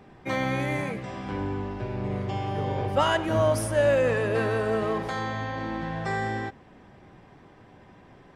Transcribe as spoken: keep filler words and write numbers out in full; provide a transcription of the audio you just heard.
You'll find yourself